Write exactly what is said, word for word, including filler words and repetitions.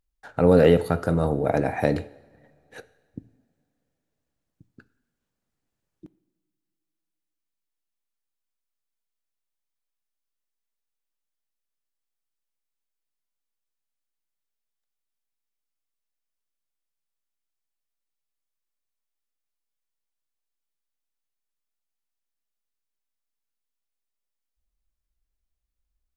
الوضع يبقى كما هو على حاله.